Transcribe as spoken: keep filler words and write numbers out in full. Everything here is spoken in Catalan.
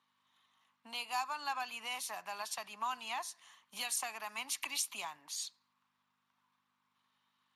Negaven la validesa de les cerimònies i els sagraments cristians.